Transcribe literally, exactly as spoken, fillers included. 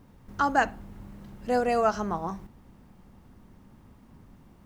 เอาแบบเร็วๆอะค่ะหมอ